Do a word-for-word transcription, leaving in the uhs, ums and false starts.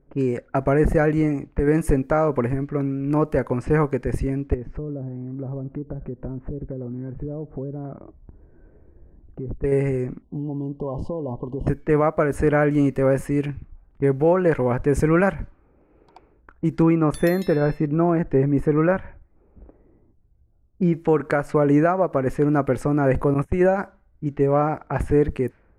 que aparece alguien, te ven sentado, por ejemplo, no te aconsejo que te sientes solas en las banquetas que están cerca de la universidad o fuera, que estés un momento a solas, porque se te va a aparecer alguien y te va a decir que vos le robaste el celular. Y tú inocente le vas a decir, no, este es mi celular. Y por casualidad va a aparecer una persona desconocida y te va a hacer que